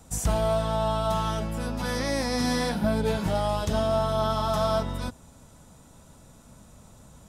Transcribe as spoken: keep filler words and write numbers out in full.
साथ में हर हालात